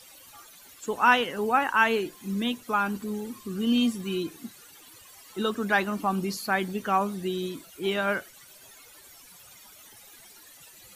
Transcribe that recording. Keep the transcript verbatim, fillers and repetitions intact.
So I why I make plan to release the electrodiagram from this side, because the air